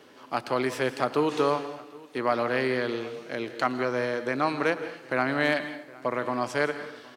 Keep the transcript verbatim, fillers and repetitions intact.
actualice estatutos y valoréis el, el cambio de, de nombre, pero a mí me, por reconocer